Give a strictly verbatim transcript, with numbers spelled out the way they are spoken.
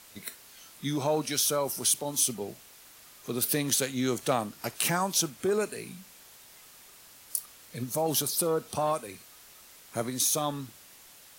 You hold yourself responsible for the things that you have done. Accountability involves a third party having some